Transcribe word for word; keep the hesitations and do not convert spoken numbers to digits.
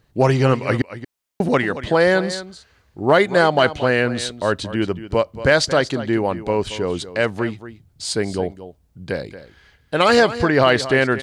What are you going to – what are your plans? Right now my plans are to do the best I can do on both shows every single day. And I have pretty high standards